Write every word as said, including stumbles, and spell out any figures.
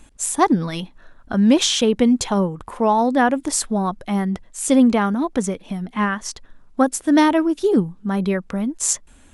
Suddenly, a misshapen toad crawled out of the swamp and, sitting down opposite him, asked, "What's the matter with you, my dear prince?"